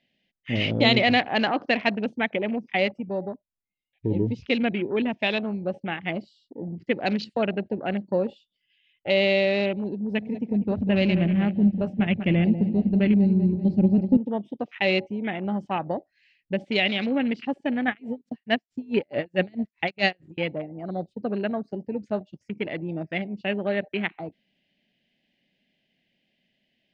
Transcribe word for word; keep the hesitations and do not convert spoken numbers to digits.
يعني أنا آه. أنا أكتر حد باسمع كلامه في حياتي بابا، يعني ما اهم. فيش كلمة بيقولها فعلًا وما باسمعهاش، وبتبقى مش فرض بتبقى نقاش. آآ م مذاكرتي كنت واخدة بالي منها، كنت باسمع الكلام، كنت واخدة بالي من تصرفاتي، كنت مبسوطة في حياتي مع إنها صعبة، بس يعني عمومًا مش حاسة إن أنا عايزة أنصح نفسي آآ زمان في حاجة زيادة، يعني أنا مبسوطة باللي أنا وصلت له بسبب شخصيتي القديمة، فاهم؟ مش عايزة أغيّر فيها حاجة.